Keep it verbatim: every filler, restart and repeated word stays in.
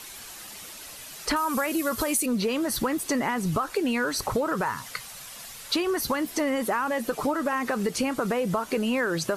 Tom Brady replacing Jameis Winston as Buccaneers quarterback. Jameis Winston is out as the quarterback of the Tampa Bay Buccaneers. The